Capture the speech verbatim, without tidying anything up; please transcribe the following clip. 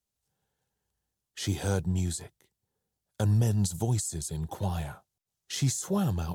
She heard music and men's voices in choir. She swam out